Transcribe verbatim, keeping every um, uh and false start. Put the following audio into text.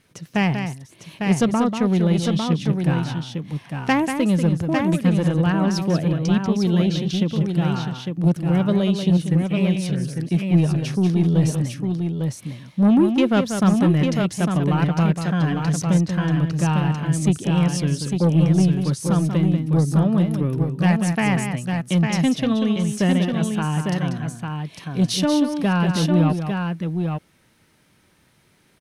To fast. fast, to fast. It's about, it's about your relationship, about your with, relationship God. with God. Fasting, Fasting is important because it allows for a deeper relationship with God, with revelations and answers if we are truly listening. When we give up something that takes up a lot of our time to spend time with God and seek answers or relief for something we're going through, that's fasting. Intentionally setting aside time. It shows God that we are